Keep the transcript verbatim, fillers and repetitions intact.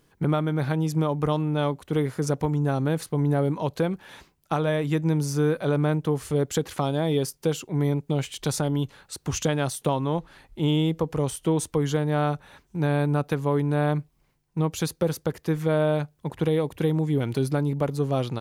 My mamy mechanizmy obronne, o których zapominamy, wspominałem o tym, ale jednym z elementów przetrwania jest też umiejętność czasami spuszczenia stonu i po prostu spojrzenia na tę wojnę no, przez perspektywę, o której, o której mówiłem. To jest dla nich bardzo ważne.